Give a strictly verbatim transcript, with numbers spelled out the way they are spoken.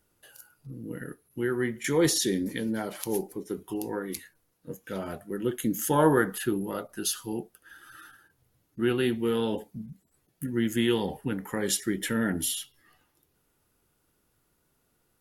We're, we're rejoicing in that hope of the glory of God. We're looking forward to what this hope really will reveal when Christ returns.